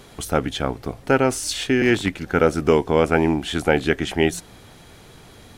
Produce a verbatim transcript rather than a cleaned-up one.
ustawić auto. Teraz się jeździ kilka razy dookoła, zanim się znajdzie jakieś miejsce.